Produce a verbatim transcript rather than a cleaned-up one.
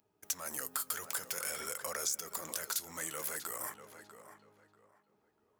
maniok kropka p l oraz do kontaktu mailowego.